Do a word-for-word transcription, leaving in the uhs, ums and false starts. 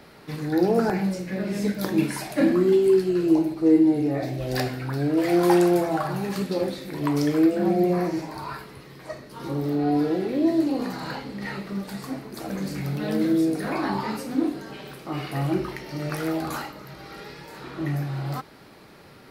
Вот. Спинкой ныряем. Ага.